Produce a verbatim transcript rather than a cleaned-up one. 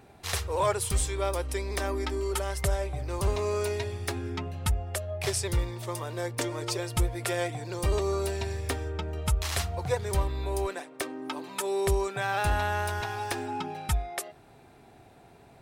All the sushi baba thing that we do last night, you know it. Kissing me from my neck to my chest, baby girl, you know it. Oh, give me one more night, one more night.